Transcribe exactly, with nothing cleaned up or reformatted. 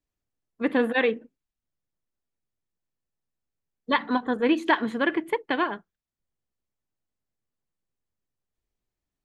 بتهزري؟ لا ما تهزريش، لا مش درجة ستة بقى.